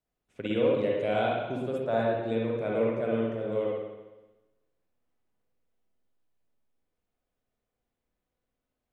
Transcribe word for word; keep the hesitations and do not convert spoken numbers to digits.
frío y acá justo está el pleno calor, calor, calor.